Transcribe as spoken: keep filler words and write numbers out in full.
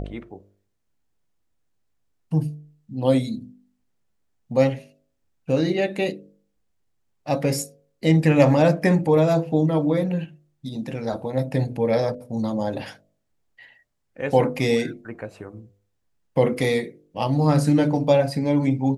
equipo. No hay, bueno, yo diría que a pes- entre las malas temporadas fue una buena y entre las buenas temporadas fue una mala. Esa es una buena Porque, explicación. porque vamos a hacer una comparación algo injusta.